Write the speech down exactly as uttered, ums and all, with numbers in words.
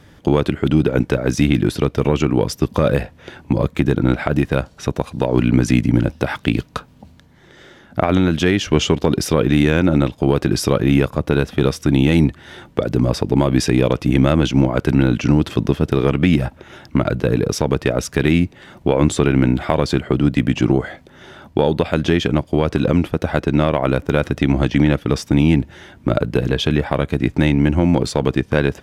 قوات الحدود عن تعزيه لأسرة الرجل وأصدقائه، مؤكدا أن الحادثة ستخضع للمزيد من التحقيق. أعلن الجيش والشرطة الإسرائيليان أن القوات الإسرائيلية قتلت فلسطينيين بعدما صدما بسيارتهما مجموعة من الجنود في الضفة الغربية، ما أدى إلى إصابة عسكري وعنصر من حرس الحدود بجروح. وأوضح الجيش أن قوات الأمن فتحت النار على ثلاثة مهاجمين فلسطينيين، ما أدى إلى شل حركة اثنين منهم وإصابة الثالث